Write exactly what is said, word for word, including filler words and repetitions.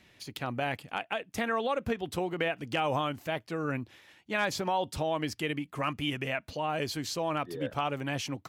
to come back. I, I, Tanner, a lot of people talk about the go-home factor and, you know, some old-timers get a bit grumpy about players who sign up yeah. to be part of a national